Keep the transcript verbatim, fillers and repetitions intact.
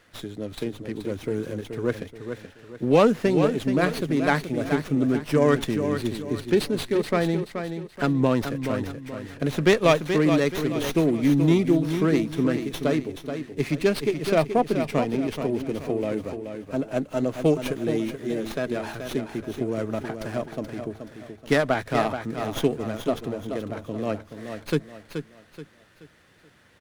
And I've seen some people go through it, and it's terrific. One thing that is massively lacking, I think, from the majority of these is, is business skill training and mindset training. And it's a bit like three legs of a stool. You need all three to make it stable. If you just get yourself property training, your stool's going to fall over. And, and, and unfortunately, you know, sadly, I have seen people fall over, and I've had to help some people get back up and, and sort them out, dust them off, and get them back online. So. so